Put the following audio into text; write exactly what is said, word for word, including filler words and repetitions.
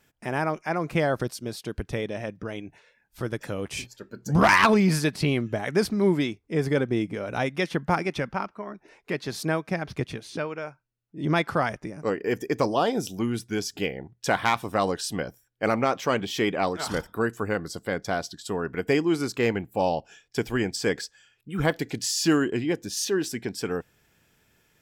And I don't I don't care if it's Mister Potato Head Brain for the coach. Mister Rallies the team back. This movie is going to be good. I get your get your popcorn, get your snow caps, get your soda. You might cry at the end. Look, if if the Lions lose this game to half of Alex Smith, and I'm not trying to shade Alex Ugh. Smith, great for him. It's a fantastic story. But if they lose this game and fall to three and six, you have to consider you have to seriously consider